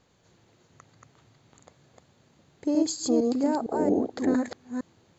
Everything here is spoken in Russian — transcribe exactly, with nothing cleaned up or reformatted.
песни для утра